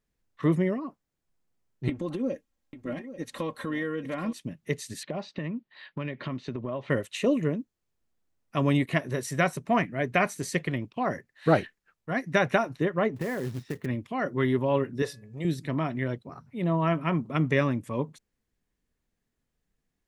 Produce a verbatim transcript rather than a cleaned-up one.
Prove me wrong. People do it, right? It's called career advancement. It's disgusting when it comes to the welfare of children. And when you can't, that's, that's the point, right? That's the sickening part. Right. Right. That, that, that right there is the sickening part where you've all this news come out and you're like, well, you know, I'm, I'm, I'm bailing folks.